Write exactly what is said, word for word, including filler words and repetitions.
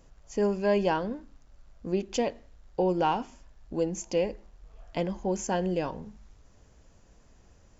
Silvia Yong, Richard Olaf Winstedt and Hossan Leong